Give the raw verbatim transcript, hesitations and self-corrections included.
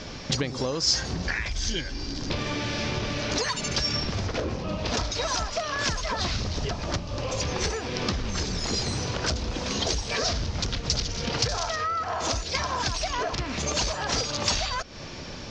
It's been close. Action.